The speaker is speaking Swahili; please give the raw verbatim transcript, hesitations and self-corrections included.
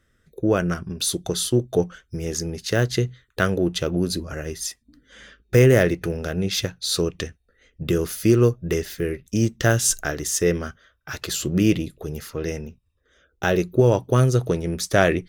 kuwa na msukosuko miezi michache tangu uchaguzi wa rais. Pele alituunganisha sote, Deofilo De Freitas alisema akisubiri kwenye foleni. Alikuwa wa kwanza kwenye mstari